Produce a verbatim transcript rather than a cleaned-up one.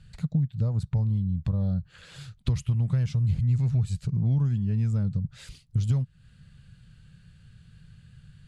какую-то, да, в исполнении про то, что, ну, конечно, он не, не вывозит уровень, я не знаю, там, ждем